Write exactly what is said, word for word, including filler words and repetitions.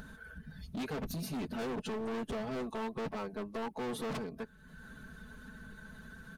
以及支持體育總會在香港舉辦更多高水平的